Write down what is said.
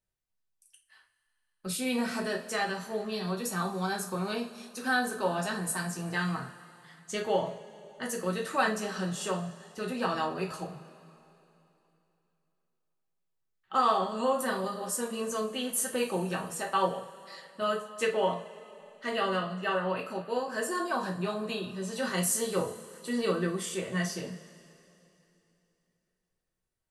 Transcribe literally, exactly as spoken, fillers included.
我去那他的家的后面，我就想要摸那只狗，因为就看那只狗好像很伤心这样嘛。结果那只狗就突然间很凶，结果就咬了我一口。哦，然后讲我我生平中第一次被狗咬，吓到我。然后结果它咬了咬了我一口过后，可是它没有很用力，可是就还是有就是有流血那些。